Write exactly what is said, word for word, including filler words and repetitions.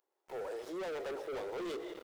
โอ้ยเฮียยังเป็นห่วงเขาอีก